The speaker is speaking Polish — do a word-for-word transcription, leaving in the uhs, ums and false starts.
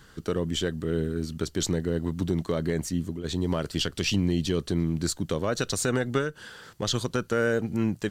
to robisz jakby z bezpiecznego jakby budynku agencji i w ogóle się nie martwisz, a ktoś inny idzie o tym dyskutować, a czasem jakby masz ochotę te, te